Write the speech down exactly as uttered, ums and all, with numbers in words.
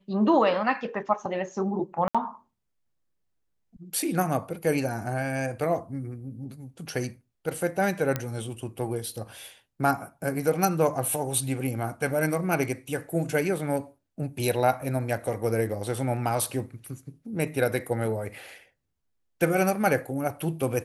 in due, non è che per forza deve essere un gruppo, no? Sì, no, no, per carità, eh, però mh, tu c'hai perfettamente ragione su tutto questo. Ma eh, ritornando al focus di prima, ti pare normale che ti accumuli? Cioè, io sono un pirla e non mi accorgo delle cose, sono un maschio, mettila te come vuoi. Ti pare normale accumulare tutto per